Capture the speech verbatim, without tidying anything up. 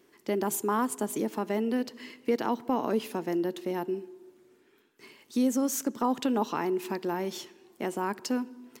Denn das Maß, das ihr verwendet, wird auch bei euch verwendet werden. Jesus gebrauchte noch einen Vergleich. Er sagte,